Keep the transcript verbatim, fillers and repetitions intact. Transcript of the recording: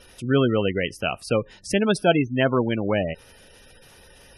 It's really, really great stuff. So cinema studies never went away.